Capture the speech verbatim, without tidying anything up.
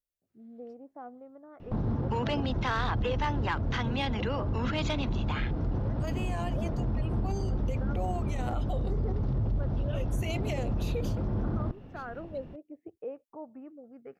मेरी फैमिली में ना एक 오백 मीटर 앞 일방역 방면으로 우회전입니다। अरे यार ये तो बिल्कुल डिक्टो हो गया। Same here. हम चारों में से किसी एक को भी मूवी देख